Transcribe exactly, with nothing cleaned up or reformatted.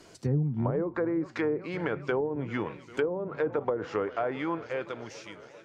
Мое корейское имя Теон Юн. Теон — это большой, а Юн — это мужчина.